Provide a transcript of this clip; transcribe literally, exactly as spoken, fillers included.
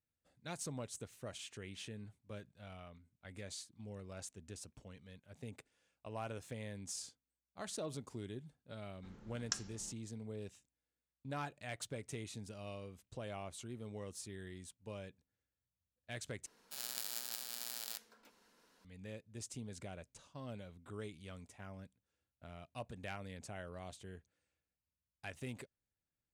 not so much the frustration, but um, I guess more or less the disappointment. I think a lot of the fans, ourselves included, um, went into this season with not expectations of playoffs or even World Series, but expectations. I mean, th- this team has got a ton of great young talent uh, up and down the entire roster. I think